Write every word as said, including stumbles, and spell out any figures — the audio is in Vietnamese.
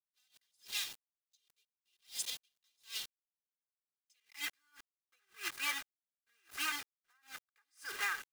ủy viên ủy viên ban cán sự đảng